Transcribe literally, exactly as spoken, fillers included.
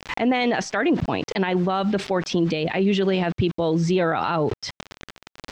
and then a starting point. And I love the fourteen day. I usually have people zero out